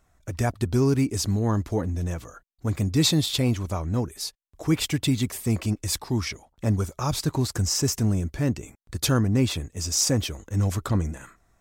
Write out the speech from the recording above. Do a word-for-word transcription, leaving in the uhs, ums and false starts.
Adaptability is more important than ever. When conditions change without notice, quick strategic thinking is crucial. And with obstacles consistently impending, determination is essential in overcoming them.